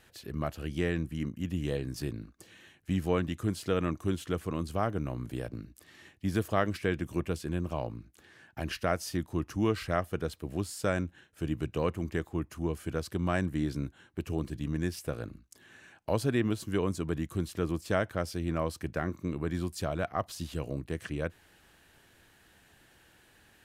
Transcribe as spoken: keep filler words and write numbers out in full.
im materiellen wie im ideellen Sinn? Wie wollen die Künstlerinnen und Künstler von uns wahrgenommen werden? Diese Fragen stellte Grütters in den Raum. Ein Staatsziel Kultur schärfe das Bewusstsein für die Bedeutung der Kultur für das Gemeinwesen, betonte die Ministerin. Außerdem müssen wir uns über die Künstlersozialkasse hinaus Gedanken über die soziale Absicherung der Kreativität